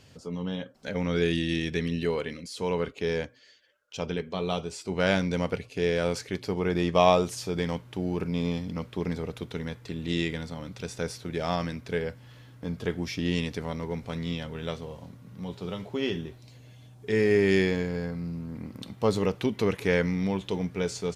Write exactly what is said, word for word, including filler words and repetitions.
Secondo me è uno dei, dei migliori, non solo perché c'ha delle ballate stupende, ma perché ha scritto pure dei vals, dei notturni. I notturni soprattutto li metti lì, che ne so, mentre stai a studiare, mentre, mentre cucini, ti fanno compagnia, quelli là sono molto tranquilli. E mm, poi soprattutto perché è molto complesso da